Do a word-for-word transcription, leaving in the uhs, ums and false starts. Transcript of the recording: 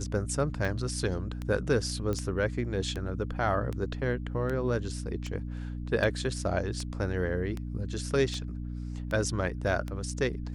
has been sometimes assumed that this was the recognition of the power of the territorial legislature to exercise plenary legislation, as might that of a state.